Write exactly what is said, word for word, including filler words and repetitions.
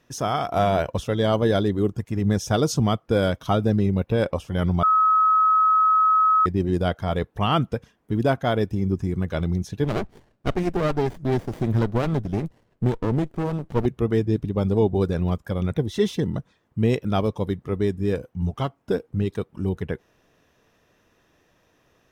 නිසා ඔස්ට්‍රේලියාව යලි විවෘත කිරීමේ සැලසුමත් කල් දැමීමට ඔස්ට්‍රේලියානු මැදදී විවිධාකාරයේ ප්‍රාන්ත විවිධාකාරයේ තීන්දුව తీරන ගණමින් සිටිනවා. අපි හිතුවා එස් බී එස් සිංහල ගුවන්විදුලියෙන් මේ ඔමික්‍රෝන් කොවිඩ් ප්‍රභේදය පිළිබඳව ඔබ දැනුවත් කරන්නට විශේෂයෙන්ම මේ නව කොවිඩ් ප්‍රභේදය මොකක්ද මේක ලෝකෙට